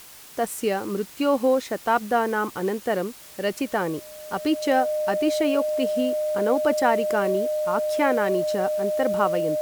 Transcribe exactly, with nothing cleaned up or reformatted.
तस्य मृत्योः शताब्दानाम् अनन्तरं रचितानि, अपि च अतिशयोक्तिः, अनौपचारिकानि आख्यानानि च अन्तर्भावयन्ति।